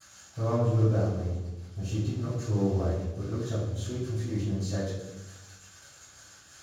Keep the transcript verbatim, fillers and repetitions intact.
Her arms were about me, and she did not draw away, but looked up in sweet confusion and said,